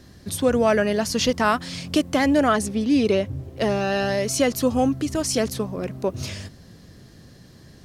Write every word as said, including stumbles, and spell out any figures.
il suo ruolo nella società, che tendono a svilire eh, sia il suo compito sia il suo corpo.